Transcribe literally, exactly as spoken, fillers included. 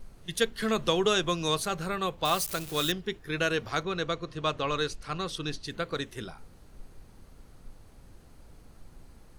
विचक्षण दौड़ एवं असाधारण पास तांको ओलंपिक क्रीडा रे भाग नेबाकु थिबा दल रे स्थान सुनिश्चित करिथिला।